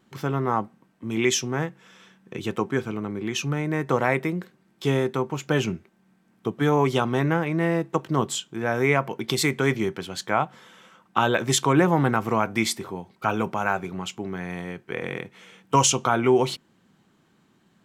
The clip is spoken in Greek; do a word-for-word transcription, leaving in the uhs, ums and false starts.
που θέλω να μιλήσουμε, για το οποίο θέλω να μιλήσουμε, είναι το writing και το πώς παίζουν. Το οποίο για μένα είναι top notch. Δηλαδή, και εσύ το ίδιο είπες βασικά, αλλά δυσκολεύομαι να βρω αντίστοιχο καλό παράδειγμα, ας πούμε, ε, τόσο καλού, όχι